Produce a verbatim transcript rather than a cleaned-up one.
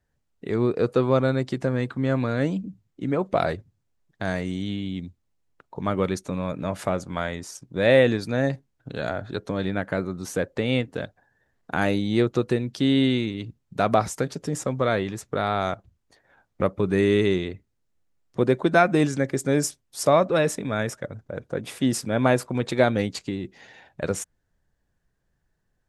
Eu, eu tô morando aqui também com minha mãe e meu pai. Aí, como agora eles estão numa, numa fase mais velhos, né? Já já estão ali na casa dos setenta. Aí eu tô tendo que dar bastante atenção para eles para para poder poder cuidar deles, né? Porque senão eles só adoecem mais, cara. Tá, tá difícil, não é mais como antigamente que era